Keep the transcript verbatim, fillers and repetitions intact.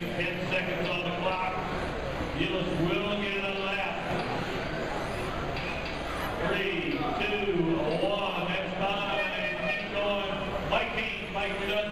Ten seconds on the clock. Gillis will get a lap. Three, two, one. That's time. And keep going. Mike Haynes, Mike Dutton.